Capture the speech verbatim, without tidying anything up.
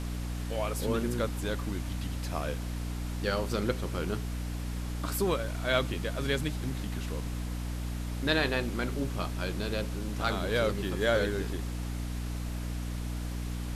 Boah, das finde ich jetzt gerade sehr cool, wie digital. Ja, auf seinem Laptop halt, ne? Ach so, ja, okay, der, also der ist nicht im Krieg gestorben. Nein, nein, nein, mein Opa halt, ne? Der hat einen Tagebuch. Ah, ja, okay, ja, ja, okay.